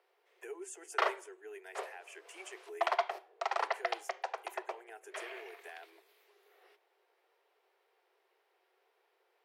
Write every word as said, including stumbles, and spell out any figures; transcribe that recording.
those sorts of things are really nice to have strategically, because if you're going out to dinner with them,